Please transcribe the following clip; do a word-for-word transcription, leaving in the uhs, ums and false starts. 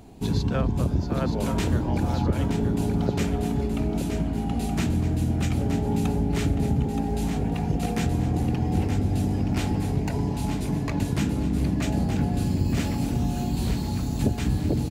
Just off the sidewalk here, home is right here.